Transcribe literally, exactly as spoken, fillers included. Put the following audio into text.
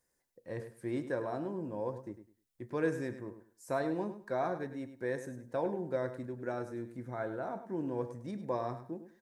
é feita lá no norte. E, por exemplo, sai uma carga de peças de tal lugar aqui do Brasil que vai lá para o norte de barco